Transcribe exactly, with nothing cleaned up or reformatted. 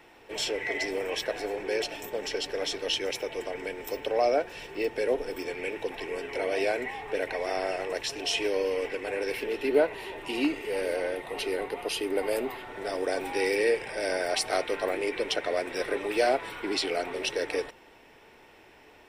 que ens diuen els caps de bombers doncs és que la situació està totalment controlada, però evidentment continuen treballant per acabar l'extinció de manera definitiva i eh, consideren que possiblement hauran d'estar tota la nit doncs, acabant de remullar i vigilant doncs, que aquest